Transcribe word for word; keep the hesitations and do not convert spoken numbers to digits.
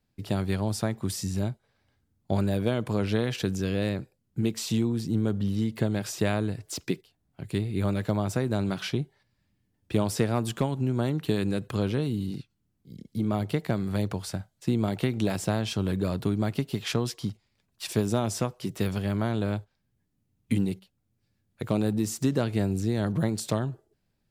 il y a environ cinq ou six ans, on avait un projet, je te dirais, mixed-use, immobilier, commercial, typique. OK? Et on a commencé à être dans le marché. Puis on s'est rendu compte nous-mêmes que notre projet, il, il manquait comme vingt pour cent. Tu sais, il manquait glaçage sur le gâteau. Il manquait quelque chose qui, qui faisait en sorte qu'il était vraiment là unique. Fait qu'on a décidé d'organiser un brainstorm.